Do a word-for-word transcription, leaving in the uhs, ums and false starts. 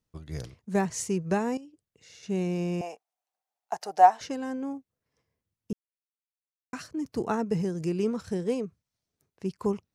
מגיע לו. והסיבה היא שהתודעה שלנו היא כך נטועה בהרגלים אחרים, והיא כל